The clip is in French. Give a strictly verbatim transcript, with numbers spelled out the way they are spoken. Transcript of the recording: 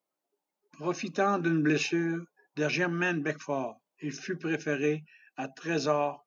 Profitant d'une blessure de Jermaine Beckford, il fut préféré à Trésor